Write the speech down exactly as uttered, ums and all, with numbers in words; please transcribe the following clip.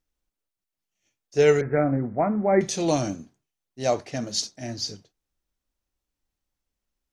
"There is only one way to learn," the alchemist answered.